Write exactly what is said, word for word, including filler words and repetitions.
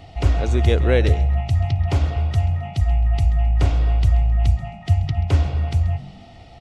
as we get ready.